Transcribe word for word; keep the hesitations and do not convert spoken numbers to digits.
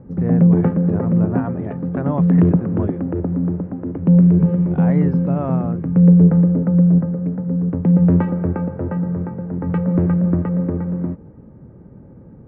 تال واحد عاملة ناعمة، يعني تنوع في حتة المية. عايز بقى